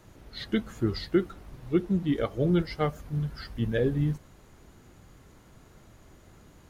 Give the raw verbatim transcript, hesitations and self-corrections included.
Stück für Stück rücken die Errungenschaften Spinellis